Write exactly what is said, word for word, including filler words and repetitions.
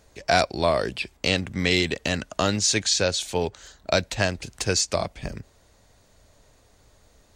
at large and made an unsuccessful attempt to stop him.